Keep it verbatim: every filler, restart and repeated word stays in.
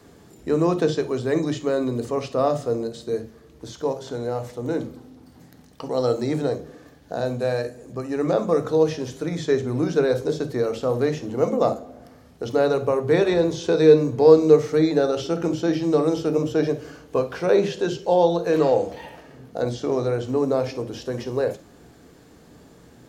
You'll notice it was the Englishmen in the first half and it's the, the Scots in the afternoon, rather in the evening. And uh, but you remember Colossians three says we lose our ethnicity, our salvation. Do you remember that? There's neither barbarian, Scythian, bond nor free, neither circumcision nor uncircumcision, but Christ is all in all. And so there is no national distinction left.